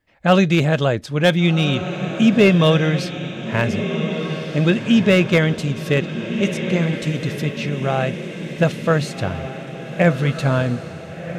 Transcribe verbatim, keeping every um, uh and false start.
L E D headlights, whatever you need, eBay Motors has it. And with eBay Guaranteed Fit, it's guaranteed to fit your ride the first time, every time,